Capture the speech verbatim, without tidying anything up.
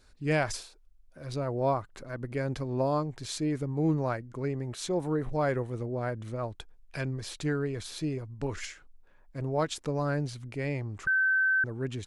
Yes, as I walked, I began to long to see the moonlight gleaming silvery white over the wide veldt and mysterious sea of bush, and watch the lines of game traversing the ridges